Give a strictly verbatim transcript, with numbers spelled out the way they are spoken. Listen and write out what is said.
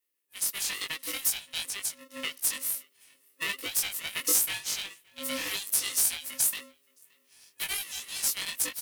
especially in a case of needed active workers of extension of a healthy self-esteem. And then these relatives